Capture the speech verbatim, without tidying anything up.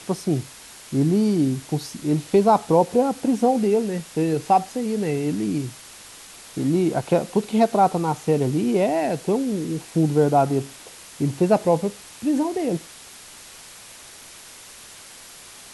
tipo assim, ele, cons- ele fez a própria prisão dele, né? Você sabe isso aí, né? Ele, ele, aque- tudo que retrata na série ali é, tem um, um fundo verdadeiro. Ele fez a própria prisão dele.